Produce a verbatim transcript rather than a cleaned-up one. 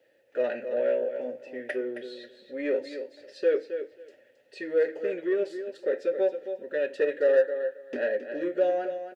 gotten oil onto those wheels. So to uh, clean wheels, it's quite simple. We're going to take our uh, glue gun